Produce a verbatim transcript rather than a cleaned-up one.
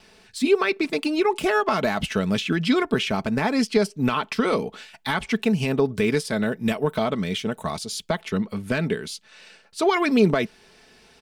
So you might be thinking you don't care about Apstra unless you're a Juniper shop, and that is just not true. Apstra can handle data center network automation across a spectrum of vendors. So what do we mean by